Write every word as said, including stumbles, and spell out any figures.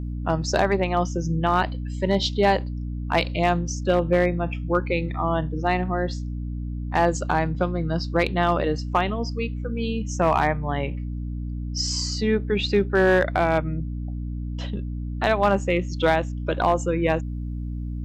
Um, so everything else is not finished yet. I am still very much working on Design a Horse. As I'm filming this right now, it is finals week for me, so I'm like super, super, um, I don't want to say stressed, but also, yes,